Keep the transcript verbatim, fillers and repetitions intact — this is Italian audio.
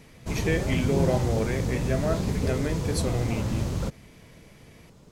Il loro amore e gli amanti finalmente sono uniti.